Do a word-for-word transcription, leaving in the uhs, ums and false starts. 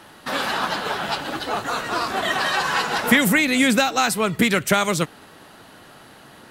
Feel free to use that last one, Peter Travers.